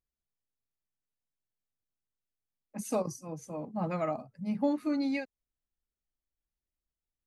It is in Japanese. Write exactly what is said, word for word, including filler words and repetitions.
そうそうそう。まあだから、日本風に言う、